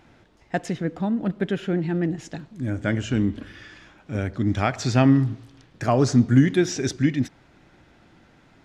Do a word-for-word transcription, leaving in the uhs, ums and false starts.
Herzlich willkommen und bitte schön, Herr Minister. Ja, danke schön. Äh, guten Tag zusammen. Draußen blüht es, es blüht in